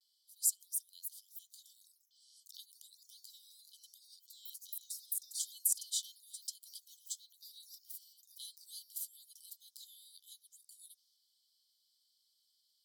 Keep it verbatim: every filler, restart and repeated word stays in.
every single Sunday from my car. I would park my car in the parking lot at the train station where I take a commuter train to work, and right before I would leave my car, I would record it.